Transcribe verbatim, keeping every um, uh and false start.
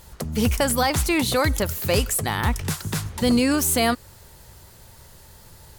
Because life's too short to fake snack. The new Sam...